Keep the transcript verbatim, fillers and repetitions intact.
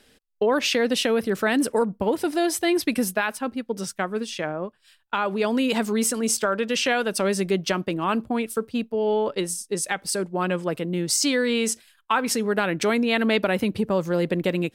or share the show with your friends, or both of those things, because that's how people discover the show. Uh, we only have recently started a show. That's always a good jumping on point for people, is, is episode one of like a new series. Obviously, we're not enjoying the anime, but I think people have really been getting